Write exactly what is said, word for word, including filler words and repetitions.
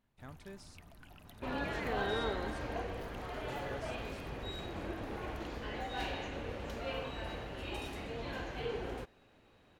Countess?